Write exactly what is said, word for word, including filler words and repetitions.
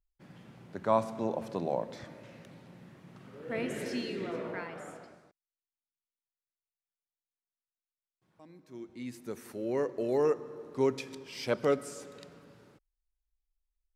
The Gospel of the Lord. Praise to you, O Christ. Come to Easter four, or Good Shepherds.